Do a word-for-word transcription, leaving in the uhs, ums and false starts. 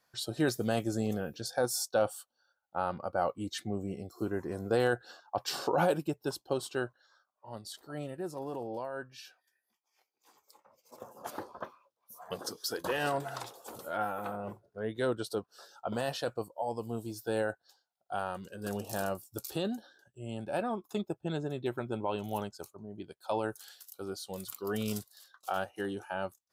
So here's the magazine, and it just has stuff um, about each movie included in there. I'll try to get this poster on screen. It is a little large. It's upside down. Uh, there you go. Just a, a mashup of all the movies there. Um, and then we have the pin. And I don't think the pin is any different than volume one, except for maybe the color, because this one's green. Uh, here you have